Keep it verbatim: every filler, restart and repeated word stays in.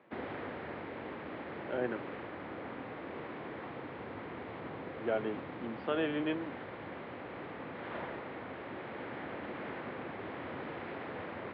Aynen. Yani insan elinin